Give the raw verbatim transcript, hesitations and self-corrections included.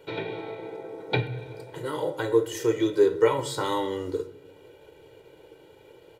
And now I'm going to show you the brown sound